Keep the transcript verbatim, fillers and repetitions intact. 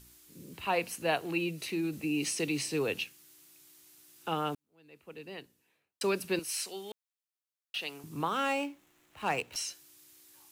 pipes that lead to the city sewage um, when they put it in. So it's been slowly flushing my pipes